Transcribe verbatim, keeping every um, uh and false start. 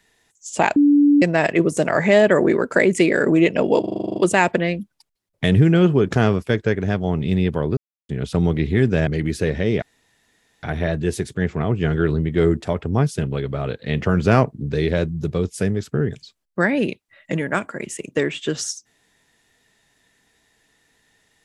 sat in that it was in our head or we were crazy or we didn't know what was happening. And who knows what kind of effect that could have on any of our listeners. You know, someone could hear that, maybe say, hey, I had this experience when I was younger. Let me go talk to my sibling about it. And it turns out they had the both same experience. Right. And you're not crazy. There's just